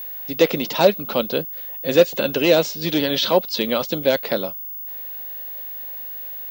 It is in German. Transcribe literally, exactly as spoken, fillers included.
die Decke nicht halten konnte, ersetzte Andreas sie durch eine Schraubzwinge aus dem Werkkeller.